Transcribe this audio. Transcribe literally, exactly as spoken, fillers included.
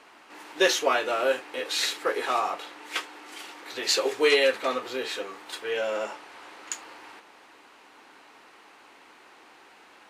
This way though, it's pretty hard because it's sort of weird kind of position to be uh,